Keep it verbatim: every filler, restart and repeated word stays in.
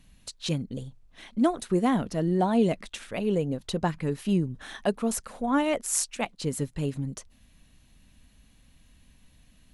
gently, not without a lilac trailing of tobacco fume across quiet stretches of pavement.